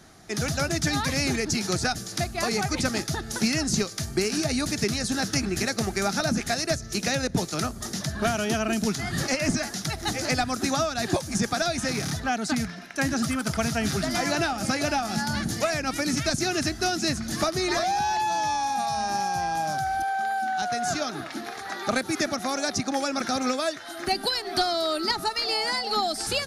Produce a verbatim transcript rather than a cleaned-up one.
Lo, lo han hecho increíble, chicos. ¿Ah? Oye, escúchame, Fidencio, veía yo que tenías una técnica, era como que bajar las escaleras y caer de poto, ¿no? Claro, y agarrar impulso. Es, el amortiguador, ahí, y se paraba y seguía. Claro, sí, treinta centímetros, cuarenta de impulso. Ahí ganabas, ahí ganabas. Bueno, felicitaciones entonces, familia. Atención. Repite, por favor, Gachi, ¿cómo va el marcador global? Te cuento, la familia Hidalgo, siete